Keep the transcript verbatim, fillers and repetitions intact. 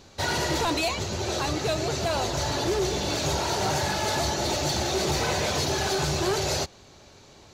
¿También? Hay mucho gusto.